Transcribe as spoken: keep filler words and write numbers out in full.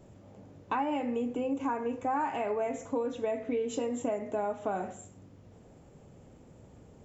I am meeting Tamika at West Coast Recreation Centre first